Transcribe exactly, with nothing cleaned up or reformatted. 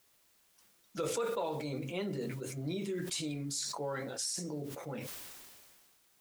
The football game ended with neither team scoring a single point.